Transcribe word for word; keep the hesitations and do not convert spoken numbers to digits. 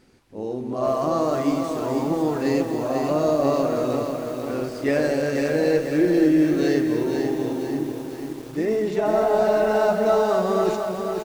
O mai sono voir le ciel pur et beau, déjà la blanche